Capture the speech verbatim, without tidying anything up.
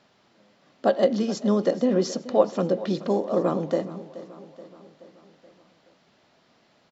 but at least know that there is support from the people around them.